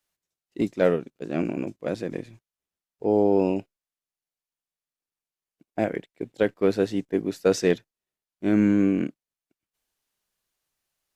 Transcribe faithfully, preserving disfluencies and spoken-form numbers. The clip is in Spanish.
Sí, claro, ahorita ya uno no puede hacer eso. O, a ver, ¿qué otra cosa sí te gusta hacer? Em,